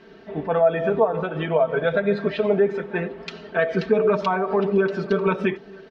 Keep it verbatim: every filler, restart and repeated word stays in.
ऊपर वाली से, तो आंसर जीरो आता है। जैसा कि इस क्वेश्चन में देख सकते हैं, x square plus five upon two x square plus six